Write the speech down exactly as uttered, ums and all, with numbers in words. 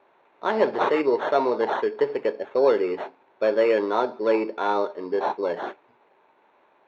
I have disabled some of the certificate authorities, but they are not laid out in this list.